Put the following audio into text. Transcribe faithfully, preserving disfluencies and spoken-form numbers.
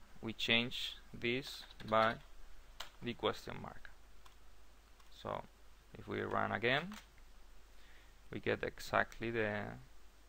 we change this by the question mark. So if we run again, we get exactly the